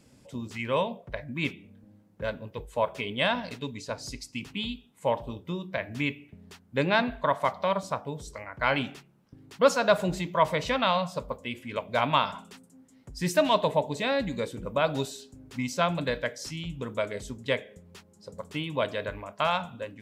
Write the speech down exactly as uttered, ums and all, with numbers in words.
dua puluh sepuluh bit. Dan untuk empat K-nya itu bisa enam puluh p empat dua puluh dua sepuluh bit dengan crop factor satu koma lima kali. Plus ada fungsi profesional seperti V-Log Gamma. Sistem autofokusnya juga sudah bagus, bisa mendeteksi berbagai subjek seperti wajah dan mata dan juga